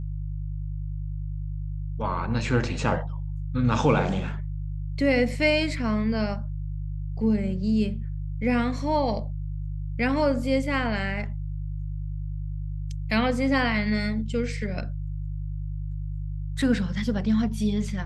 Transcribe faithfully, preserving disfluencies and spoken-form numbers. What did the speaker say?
哇，那确实挺吓人的。那那后来呢？对，非常的诡异。然后，然后接下来，然后接下来呢，就是这个时候他就把电话接起来。